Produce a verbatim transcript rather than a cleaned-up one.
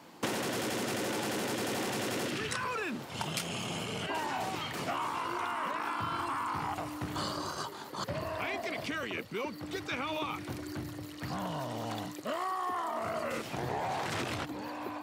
I ain't gonna carry it, Bill. Get the hell up!